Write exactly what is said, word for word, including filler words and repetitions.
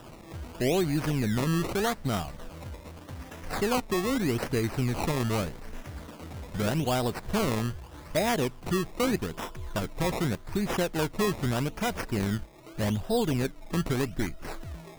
or using the menu select knob. Select the radio station the same way. Then, while it's playing, add it to Favorites by pressing a preset location on the touchscreen and holding it until it beeps.